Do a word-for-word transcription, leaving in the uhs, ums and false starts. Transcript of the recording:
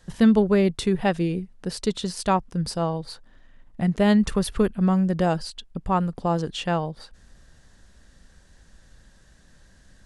The thimble weighed too heavy, the stitches stopped themselves, and then 'twas put among the dust upon the closet shelves.